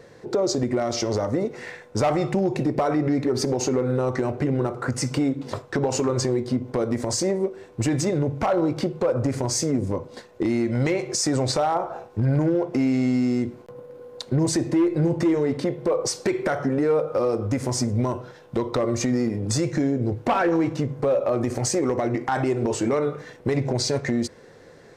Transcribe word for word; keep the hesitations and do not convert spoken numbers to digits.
Autant ces déclarations Xavi, Xavi tout qui te parlé de l'équipe F C Barcelone que en pile mon a critiqué que Barcelone c'est une équipe défensive. Je dis nous pas une équipe défensive et mais saison ça nous et nous c'était nous étions une équipe spectaculaire euh, défensivement. Donc comme je dis que nous pas une équipe euh, défensive, on parle du A D N Barcelone, mais il est conscient que